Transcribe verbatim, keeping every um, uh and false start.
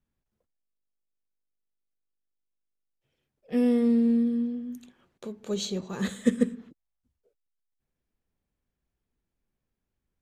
嗯，不不喜欢。